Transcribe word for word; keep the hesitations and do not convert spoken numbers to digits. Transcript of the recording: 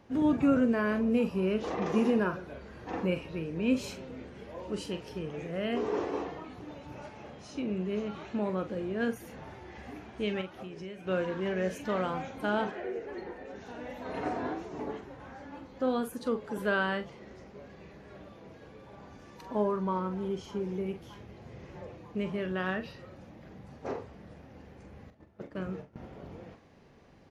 Bu görünen nehir Drina Nehri'ymiş. Bu şekilde. Şimdi moladayız. Yemek yiyeceğiz böyle bir restoranda. Doğası çok güzel. Orman, yeşillik, nehirler. Bakın.